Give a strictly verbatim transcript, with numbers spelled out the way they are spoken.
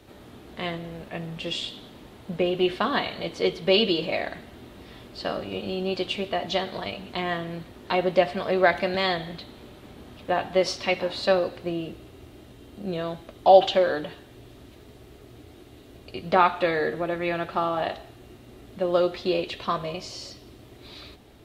and and just baby fine. It's it's baby hair, so you, you need to treat that gently. And I would definitely recommend that this type of soap, the you know altered, doctored, whatever you want to call it, the low pH Pomace,